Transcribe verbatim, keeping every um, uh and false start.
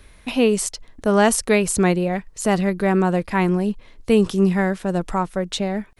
haste, the less grace, my dear," said her grandmother kindly, thanking her for the proffered chair.